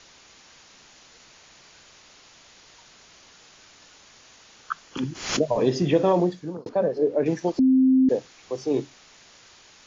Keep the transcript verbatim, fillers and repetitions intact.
Não, esse dia tava muito frio, meu. Cara, a gente conseguiu, tipo assim,